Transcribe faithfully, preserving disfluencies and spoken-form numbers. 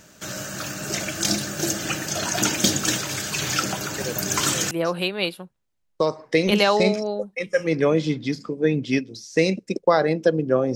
Ele é o rei mesmo. Só tem Ele é cento e o. quarenta milhões de discos vendidos. cento e quarenta milhões.